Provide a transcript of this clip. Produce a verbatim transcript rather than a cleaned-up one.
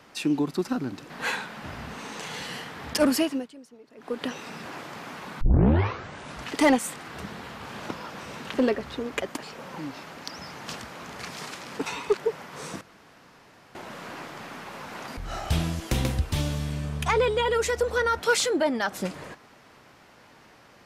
ሽንኩርቱታል እንዴ ጥሩ ሴት መቼም ስሜቷ አይጎዳም ተነስ ፍለጋችን ይቀጥል ቀለል ያለ ውሸት እንኳን አትዋሽም በእናት